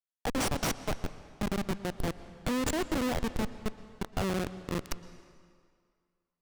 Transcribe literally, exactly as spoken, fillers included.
Saya tidak